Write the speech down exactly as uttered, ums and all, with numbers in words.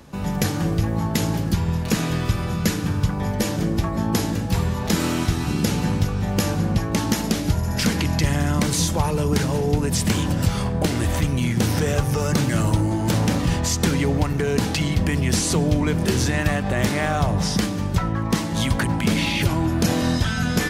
Drink it down, swallow it whole, it's the only thing you've ever known. Still you wonder deep in your soul if there's anything else you could be shown.